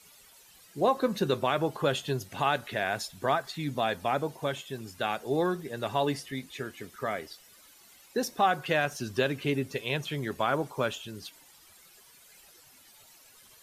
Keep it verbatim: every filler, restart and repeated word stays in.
Welcome to the Bible Questions podcast, brought to you by Bible Questions dot org and the Holly Street Church of Christ. This podcast is dedicated to answering your Bible questions.